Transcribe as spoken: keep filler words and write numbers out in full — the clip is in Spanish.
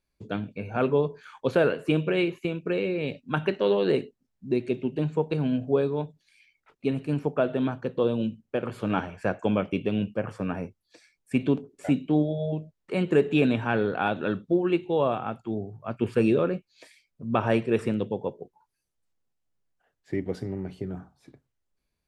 gustan. Es algo, o sea, siempre, siempre, más que todo de, de que tú te enfoques en un juego, tienes que enfocarte más que todo en un personaje, o sea, convertirte en un personaje. Si tú, si tú entretienes al, al, al público, a, a, tu, a tus seguidores, vas a ir creciendo poco a poco. Sí, pues sí me imagino. Sí.